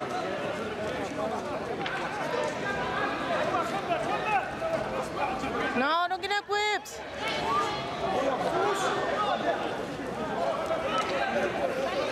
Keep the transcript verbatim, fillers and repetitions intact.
No, don't get equipped.